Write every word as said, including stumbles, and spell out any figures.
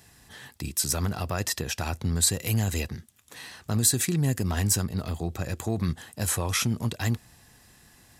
Die Zusammenarbeit der Staaten müsse enger werden. Man müsse viel mehr gemeinsam in Europa erproben, erforschen und ein